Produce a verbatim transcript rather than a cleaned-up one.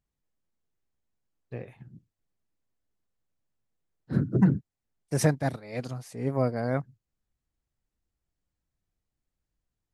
Sí. sesenta retro, sí, por acá.